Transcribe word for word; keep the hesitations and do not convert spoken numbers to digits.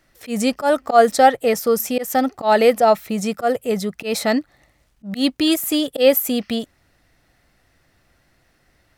physical culture association college of physical education, बिपिसिएसिपी